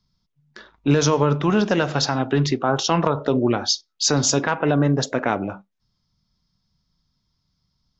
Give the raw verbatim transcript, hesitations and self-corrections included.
Les obertures de la façana principal són rectangulars, sense cap element destacable.